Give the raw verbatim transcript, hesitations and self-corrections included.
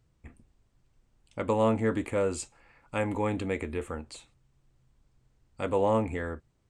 I belong here because I am going to make a difference. I belong here